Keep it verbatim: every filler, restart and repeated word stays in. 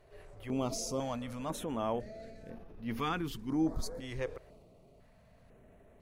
de uma ação a nível nacional, de vários grupos que representam